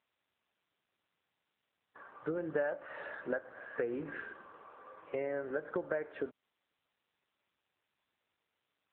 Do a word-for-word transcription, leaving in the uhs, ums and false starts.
Doing that, let's save and let's go back to